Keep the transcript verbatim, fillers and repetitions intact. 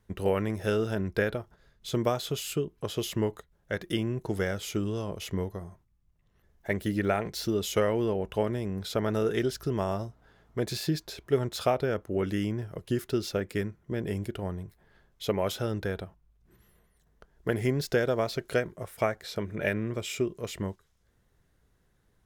En dronning havde han en datter, som var så sød og så smuk, at ingen kunne være sødere og smukkere. Han gik i lang tid og sørgede over dronningen, som han havde elsket meget, men til sidst blev han træt af at bo alene og giftede sig igen med en enkedronning, som også havde en datter. Men hendes datter var så grim og fræk, som den anden var sød og smuk.